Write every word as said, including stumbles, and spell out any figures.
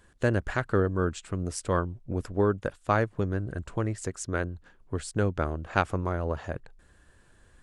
Then a packer emerged from the storm with word that five women and twenty-six men were snowbound half a mile ahead.